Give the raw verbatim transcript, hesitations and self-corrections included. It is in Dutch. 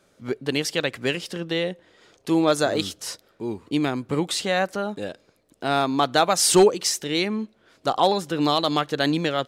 de eerste keer dat ik Werchter deed, toen was dat echt mm. in mijn broek schijten. Yeah. Uh, maar dat was zo extreem, dat alles daarna, dat maakte dat niet meer uit